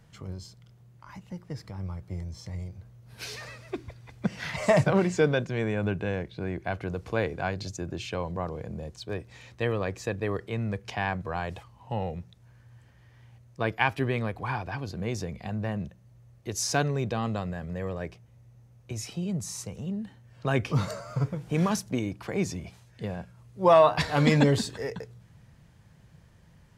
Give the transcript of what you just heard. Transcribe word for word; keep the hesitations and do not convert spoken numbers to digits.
which was, I think this guy might be insane. Somebody said that to me the other day, actually, after the play. I just did this show on Broadway, and that's, they, they were like, said they were in the cab ride home. Like, after being like, wow, that was amazing. And then it suddenly dawned on them, and they were like, is he insane? Like, he must be crazy. Yeah. Well, I mean, there's... It,